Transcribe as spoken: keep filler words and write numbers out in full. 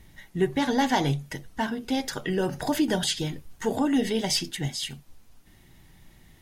Le père Lavalette parut être l'homme providentiel pour relever la situation.